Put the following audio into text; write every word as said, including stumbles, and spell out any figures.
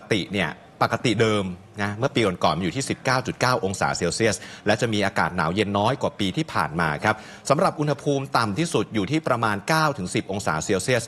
ปกติเนี่ยปกติเดิมนะเมื่อปีก่อนๆมันอยู่ที่ สิบเก้าจุดเก้า องศาเซลเซียสและจะมีอากาศหนาวเย็นน้อยกว่าปีที่ผ่านมาครับสำหรับอุณหภูมิต่ำที่สุดอยู่ที่ประมาณ เก้าถึงสิบ องศาเซลเซียส